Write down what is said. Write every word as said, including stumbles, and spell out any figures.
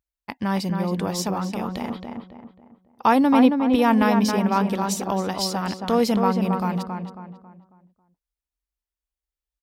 naisen joutuessa vankeuteen. Aino meni pian naimisiin vankilassa ollessaan toisen vangin kanssa.